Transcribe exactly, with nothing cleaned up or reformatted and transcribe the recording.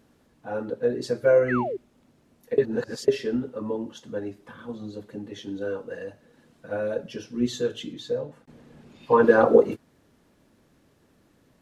And it's a very condition amongst many thousands of conditions out there. Uh, just research it yourself, find out what you